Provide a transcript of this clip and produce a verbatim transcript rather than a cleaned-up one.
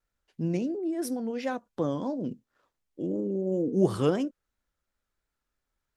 Nem mesmo no Japão, o, o ranking